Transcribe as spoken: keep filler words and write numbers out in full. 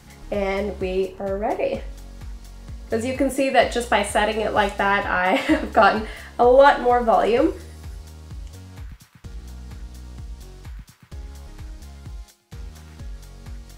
and we are ready. As you can see that just by setting it like that, I have gotten a lot more volume.